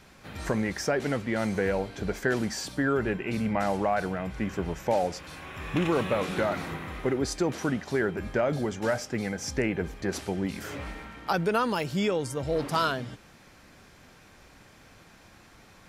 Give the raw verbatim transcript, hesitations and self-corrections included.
From the excitement of the unveil to the fairly spirited eighty mile ride around Thief River Falls, we were about done, but it was still pretty clear that Doug was resting in a state of disbelief. I've been on my heels the whole time.